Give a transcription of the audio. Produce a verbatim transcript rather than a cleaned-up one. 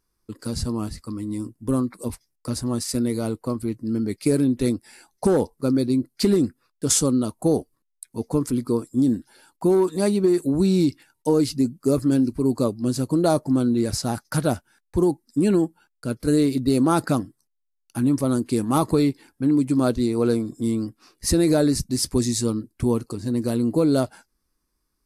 Casamance coming brunt of Casamance Senegal conflict member caring thing ko gameding killing to sonna ko o conflict ko nyin ko nyajibe we urge the government puruka mansakunda kumandi ya sa kata puruk nyinu ka tre ide makang anim fanan ke makoy men mu jumati wala in Senegalese disposition toward Senegalin kolla